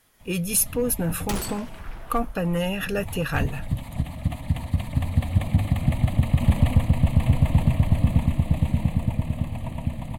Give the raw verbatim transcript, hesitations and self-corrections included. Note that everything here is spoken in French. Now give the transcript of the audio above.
et dispose d'un fronton campanaire latéral.